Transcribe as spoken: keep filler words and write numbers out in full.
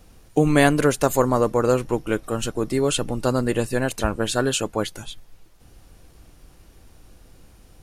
Un meandro está formado por dos bucles consecutivos apuntando en direcciones transversales opuestas.